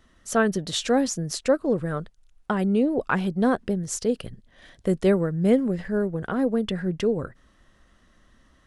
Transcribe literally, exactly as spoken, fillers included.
signs of distress and struggle around, I knew I had not been mistaken, that there were men with her when I went to her door.